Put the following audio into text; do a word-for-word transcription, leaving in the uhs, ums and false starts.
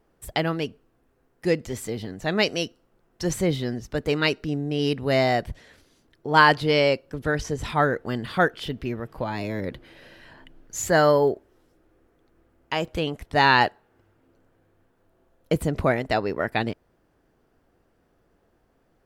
I don't make good decisions. I might make decisions, but they might be made with logic versus heart when heart should be required. So I think that it's important that we work on it.